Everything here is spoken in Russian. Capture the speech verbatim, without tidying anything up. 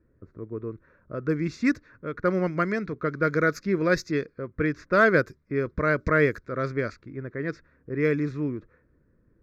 двадцатого года он довисит к тому моменту, когда городские власти представят проект развязки и, наконец, реализуют